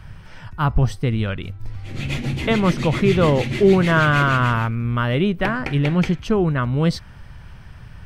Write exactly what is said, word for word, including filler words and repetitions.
a posteriori. Hemos cogido una maderita y le hemos hecho una muesca